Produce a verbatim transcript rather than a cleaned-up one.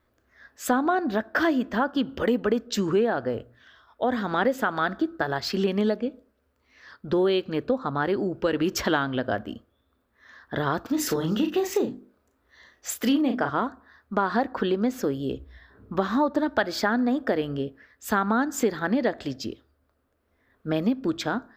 सामान रखा ही था कि बड़े बड़े चूहे आ गए और हमारे सामान की तलाशी लेने लगे। दो एक ने तो हमारे ऊपर भी छलांग लगा दी। रात में सोएंगे कैसे? स्त्री ने कहा, बाहर खुले में सोइए, वहाँ उतना परेशान नहीं करेंगे, सामान सिरहाने रख लीजिए। मैंने पूछा,